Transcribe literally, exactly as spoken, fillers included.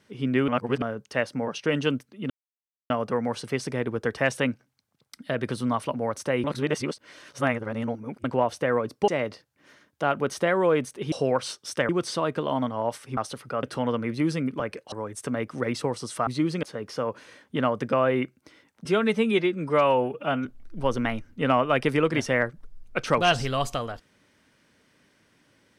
he knew macrovision tests more stringent. You know, they were more sophisticated with their testing uh, because there was an awful lot more at stake. Because we did see was saying that they don't go off steroids, but said that with steroids, he horse steroids. He would cycle on and off. He must have forgot a ton of them. He was using like steroids to make racehorses fast. He was using it fake. So you know, the guy. The only thing he didn't grow and was a mane. You know, like if you look at his hair, atrocious. Well, he lost all that.